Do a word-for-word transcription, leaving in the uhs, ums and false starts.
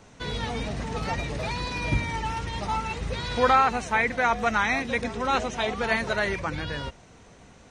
थोड़ा सा साइड पे आप बनाएं, लेकिन थोड़ा सा साइड पे रहें, जरा ये बनने दें।